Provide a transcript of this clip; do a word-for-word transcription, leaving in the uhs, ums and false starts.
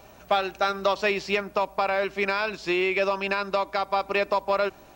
Faltando seiscientos para el final. Sigue dominando Capa Prieto por el